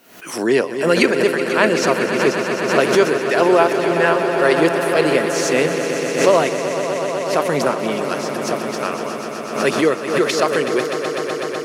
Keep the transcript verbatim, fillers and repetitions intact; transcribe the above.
real. And like you have a different kind of suffering because it's like you have the devil after you now, right? You have to fight against sin. But like suffering's not meaningless and suffering's not a lot. Like you're you're suffering with